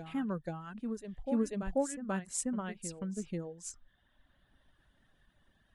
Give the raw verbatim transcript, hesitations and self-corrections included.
hammer god. He was imported, he was imported by the Semites from the hills.